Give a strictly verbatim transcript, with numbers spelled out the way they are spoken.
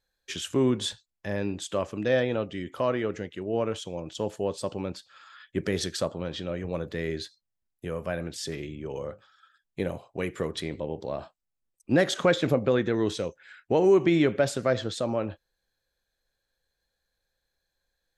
foods and start from there. You know, do your cardio, drink your water, so on and so forth. Supplements, your basic supplements, you know, your one a days, your vitamin C, your, you know, whey protein, blah, blah, blah. Next question from Billy DeRusso. What would be your best advice for someone